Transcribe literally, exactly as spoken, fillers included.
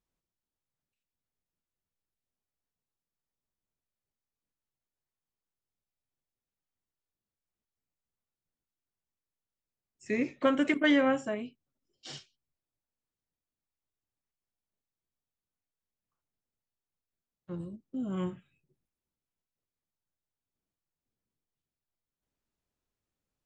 ¿Sí? ¿Cuánto tiempo llevas ahí? Ah,